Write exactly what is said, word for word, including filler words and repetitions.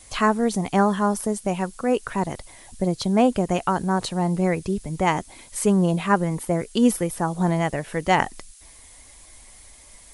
Taverns and alehouses, they have great credit, but in Jamaica they ought not to run very deep in debt, seeing the inhabitants there easily sell one another for debt.